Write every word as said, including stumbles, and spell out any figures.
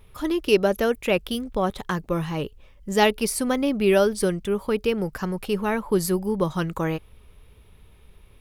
খনে কেইবাটাও ট্ৰেকিং পথ আগবঢ়ায়, যাৰ কিছুমানে বিৰল জন্তুৰ সৈতে মুখামুখি হোৱাৰ সুযোগও বহন কৰে।